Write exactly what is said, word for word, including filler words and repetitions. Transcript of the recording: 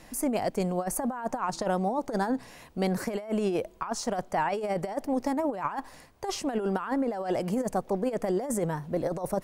خمسمائة وسبعة عشر مواطنا من خلال عشرة عيادات متنوعة تشمل المعامل والأجهزة الطبية اللازمة، بالإضافة